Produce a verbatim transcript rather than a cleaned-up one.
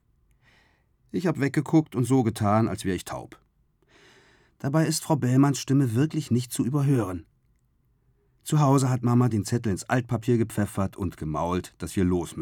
Ich habe weggeguckt und so getan, als wäre ich taub. Dabei ist Frau Bellmanns Stimme wirklich nicht zu überhören. Zu Hause hat Mama den Zettel ins Altpapier gepfeffert und gemault, dass wir los müssen.